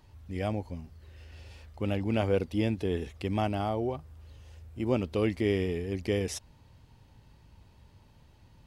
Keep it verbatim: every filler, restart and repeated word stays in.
digamos, con, con algunas vertientes que emana agua. Y bueno, todo el que, el que es